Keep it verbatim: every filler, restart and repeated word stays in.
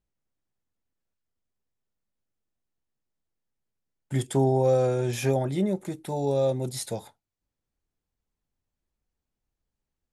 Plutôt euh, jeu en ligne ou plutôt euh, mode histoire?